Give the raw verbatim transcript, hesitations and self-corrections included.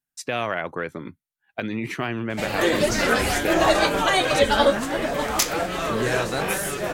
star algorithm, and then you try and remember how to use the star. Yeah, that's